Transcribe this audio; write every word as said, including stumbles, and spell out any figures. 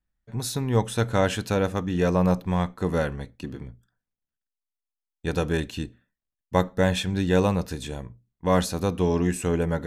mısın yoksa karşı tarafa bir yalan atma hakkı vermek gibi mi? Ya da belki, bak ben şimdi yalan atacağım, varsa da doğruyu söyleme